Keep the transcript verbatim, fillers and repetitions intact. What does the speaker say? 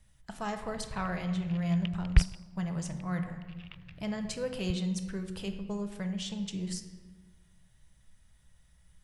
A five horsepower engine ran the pumps when it was in order, and on two occasions proved capable of furnishing juice